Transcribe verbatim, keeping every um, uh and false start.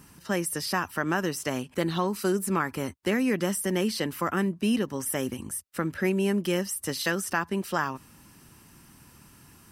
place to shop for Mother's Day than Whole Foods Market. They're your destination for unbeatable savings, from premium gifts to show-stopping flowers.